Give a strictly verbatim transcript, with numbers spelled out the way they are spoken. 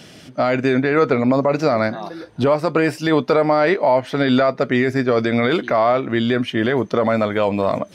ആയിരത്തി എഴുന്നൂറ്റി എഴുപത്തിരണ്ട് നമ്മളത് പഠിച്ചതാണ്. ജോസഫ് പ്രീസ്ലി ഉത്തരമായി ഓപ്ഷൻ ഇല്ലാത്ത പി എസ് സി ചോദ്യങ്ങളിൽ കാൾ വില്യം ഷീലെ ഉത്തരമായി നൽകാവുന്നതാണ്.